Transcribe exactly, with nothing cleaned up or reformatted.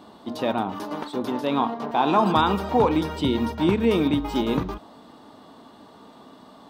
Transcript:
bicara. So kita tengok, kalau mangkuk licin, piring licin,